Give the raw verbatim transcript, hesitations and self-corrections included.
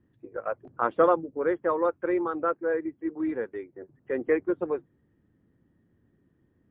Așa la București au luat trei mandate la redistribuire, de exemplu. Ce încerc eu să vă